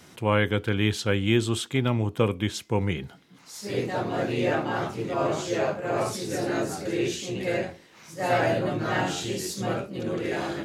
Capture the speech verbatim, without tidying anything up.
Toaega-te Iesus, china mutar dispomin. Sveta Marija, Mati Božja, prosi za nas grešnike, zdaj in v naši smrtni uri. Amen.